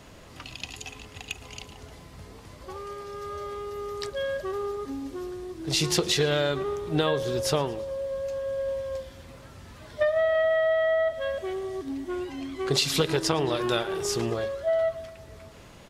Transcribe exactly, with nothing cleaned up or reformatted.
And she touched her nose with her tongue. Can she flick her tongue like that in some way?